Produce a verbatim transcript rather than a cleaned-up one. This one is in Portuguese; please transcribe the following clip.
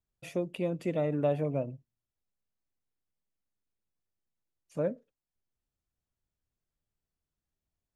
Achou que iam tirar ele da jogada. Foi?